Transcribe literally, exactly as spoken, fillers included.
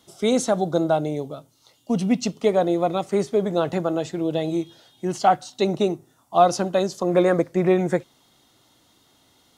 face है वो गंदा नहीं होगा, कुछ भी चिपकेगा नहीं, वरना फेस पे भी गांठें बनना शुरू हो जाएंगी, ही विल स्टार्ट स्टिंकिंग और समटाइम्स फंगल या बैक्टीरियल इन्फेक्शन